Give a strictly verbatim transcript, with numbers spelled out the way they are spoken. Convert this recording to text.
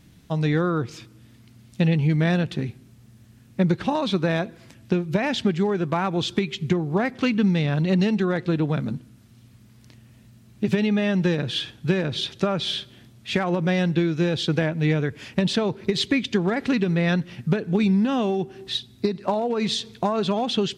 on the earth and in humanity. And because of that, the vast majority of the Bible speaks directly to men and indirectly to women. If any man this, this, thus shall a man do this and that and the other. And so it speaks directly to men, but we know it always, always also